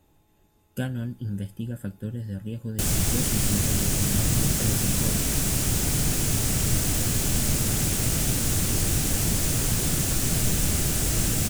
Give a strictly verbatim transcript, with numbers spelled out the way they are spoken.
Cannon investiga factores de riesgo de psicosis en relacionados con tales enfoques.